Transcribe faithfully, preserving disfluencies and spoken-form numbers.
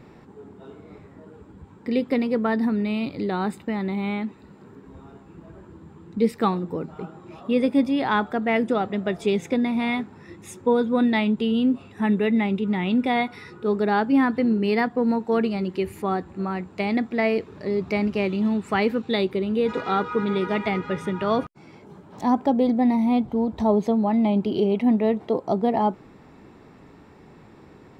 Click करने के बाद हमने लास्ट पे आना है डिस्काउंट कोड पे। ये देखें जी, आपका बैग जो आपने परचेज़ करना है, सपोज़ वो नाइनटीन हंड्रेड नाइन्टी नाइन का है, तो अगर आप यहाँ पे मेरा प्रोमो कोड यानी कि फातिमा टेन अप्लाई टेन कह रही हूँ फाइव अप्लाई करेंगे तो आपको मिलेगा टेन परसेंट ऑफ। आपका बिल बना है two thousand one ninety eight hundred, तो अगर आप